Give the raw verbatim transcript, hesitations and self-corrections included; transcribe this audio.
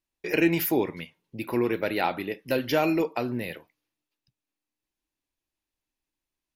Reniformi, di colore variabile dal giallo al nero.